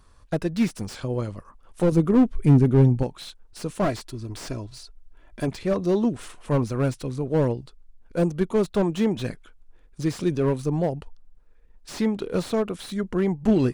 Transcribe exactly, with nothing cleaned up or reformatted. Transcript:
At a distance, however, for the group in the green box sufficed to themselves, and held aloof from the rest of the world, and because Tom Jim Jack, this leader of the mob, seemed a sort of supreme bully